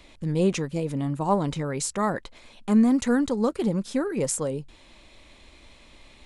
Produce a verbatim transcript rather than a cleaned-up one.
The Major gave an involuntary start, and then turned to look at him curiously.